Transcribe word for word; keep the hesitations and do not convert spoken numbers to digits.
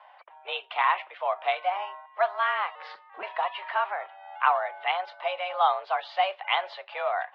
Need cash before payday? Relax. We've got you covered. Our advanced payday loans are safe and secure.